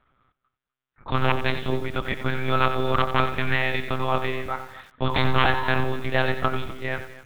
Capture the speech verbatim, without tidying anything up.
Conobbe subito che quel mio lavoro qualche merito lo aveva, potendo essere utile alle famiglie.